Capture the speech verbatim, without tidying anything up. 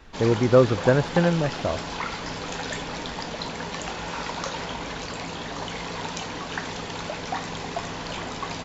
They will be those of Deniston and myself.